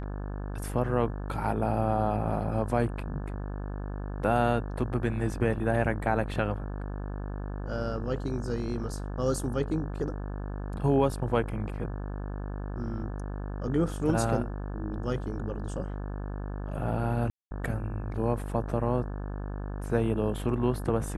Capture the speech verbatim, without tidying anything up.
اتفرج على فايكنج. ده التوب بالنسبة لي، ده هيرجع لك شغفك. آه فايكنج زي ايه مثلا؟ هو اسمه فايكنج كده؟ هو اسمه فايكنج كده. امم جيم اوف ثرونز كان انا فايكنج برضه صح؟ آه كان اللي هو في فترات زي العصور الوسطى بس